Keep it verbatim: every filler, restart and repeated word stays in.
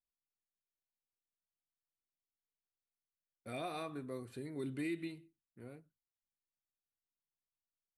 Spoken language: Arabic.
اه اه بيبقوا شايلين والبيبي. آه.